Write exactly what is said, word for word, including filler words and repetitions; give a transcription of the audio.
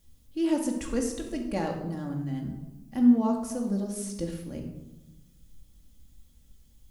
He has a twist of the gout now and then, and walks a little stiffly.